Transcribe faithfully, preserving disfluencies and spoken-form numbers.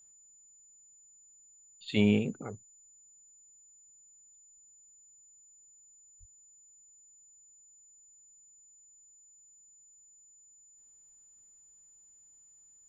Sim, cara.